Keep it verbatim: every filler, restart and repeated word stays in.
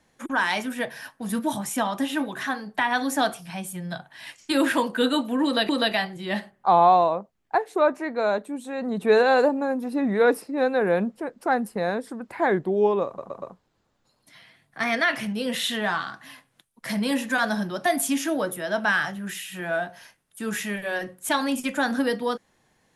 出来，就是我觉得不好笑，但是我看大家都笑得挺开心的，就有种格格不入的入的感觉。哦，哎，说到这个，就是你觉得他们这些娱乐圈的人赚赚钱是不是太多了？哎呀，那肯定是啊，肯定是赚的很多。但其实我觉得吧，就是就是像那些赚的特别多。